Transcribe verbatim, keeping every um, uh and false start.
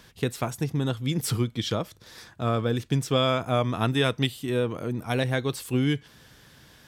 Ich hätte es fast nicht mehr nach Wien zurückgeschafft, äh, weil ich bin zwar, ähm, Andi hat mich äh, in aller Herrgottsfrüh